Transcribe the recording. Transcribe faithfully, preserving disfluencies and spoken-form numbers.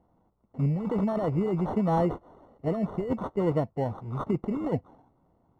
e muitas maravilhas de sinais eram feitos pelos apóstolos. Os que criam